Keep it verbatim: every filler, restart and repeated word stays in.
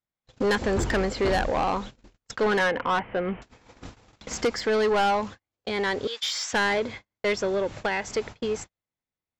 Nothing's coming through that wall. It's going on awesome. Sticks really well, and on each side there's a little plastic piece